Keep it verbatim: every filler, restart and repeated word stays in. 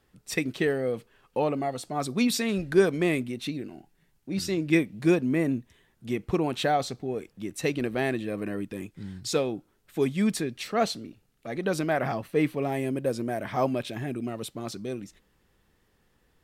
taking care of all of my responsibilities. We've seen good men get cheated on. We've mm. seen get good men get put on child support, get taken advantage of and everything. Mm. So for you to trust me, like it doesn't matter how faithful I am. It doesn't matter how much I handle my responsibilities.